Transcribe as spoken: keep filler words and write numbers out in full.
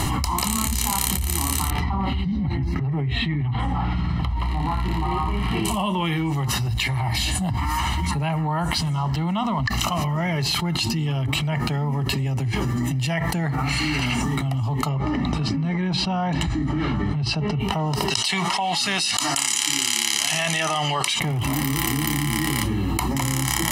online shopping or by television. It's very huge. All the way over to the trash. So that works, and I'll do another one. All right, I switched the uh, connector over to the other injector. I'm going to hook up this negative side. I'm going to set the pulse to two pulses, and the other one works good.